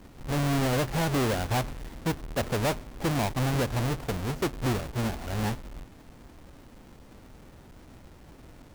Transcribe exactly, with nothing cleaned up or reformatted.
มันมีอะไรก็แค่เบื่อครับแต่ผมว่าคุณหมอกำลังจะทำให้ผมรู้สึกเบื่อคุณหมอแล้วนะ